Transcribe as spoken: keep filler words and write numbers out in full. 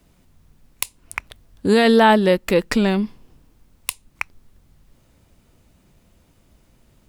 Ɣe la le keklẽm.